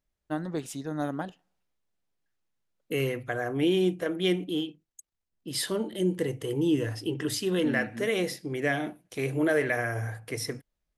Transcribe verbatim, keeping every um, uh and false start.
No han envejecido nada mal. Eh, para mí también, y, y son entretenidas. Inclusive en la Ujú. tres mirá, que es una de las que se